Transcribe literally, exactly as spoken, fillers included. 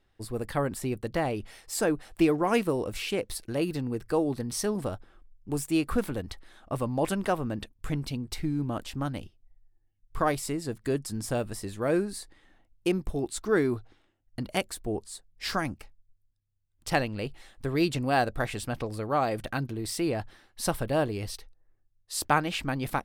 were the currency of the day, so the arrival of ships laden with gold and silver was the equivalent of a modern government printing too much money. Prices of goods and services rose, imports grew, and exports shrank. Tellingly, the region where the precious metals arrived, Andalusia, suffered earliest. Spanish manufacturers